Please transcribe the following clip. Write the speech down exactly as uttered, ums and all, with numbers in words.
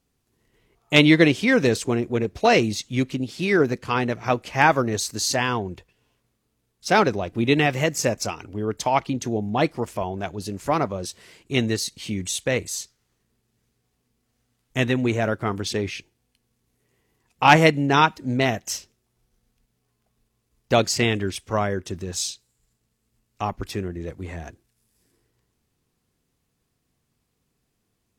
And you're going to hear this when it when it plays. You can hear the kind of how cavernous the sound sounded like. We didn't have headsets on. We were talking to a microphone that was in front of us in this huge space. And then we had our conversation. I had not met Doug Sanders prior to this opportunity that we had.